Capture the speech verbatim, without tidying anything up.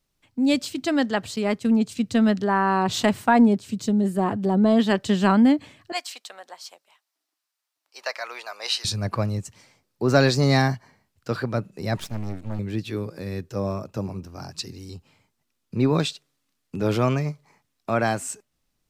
Nie ćwiczymy dla przyjaciół, nie ćwiczymy dla szefa, nie ćwiczymy za, dla męża czy żony, ale ćwiczymy dla siebie. I taka luźna myśl, że na koniec uzależnienia to chyba ja przynajmniej w moim życiu to, to mam dwa, czyli miłość do żony oraz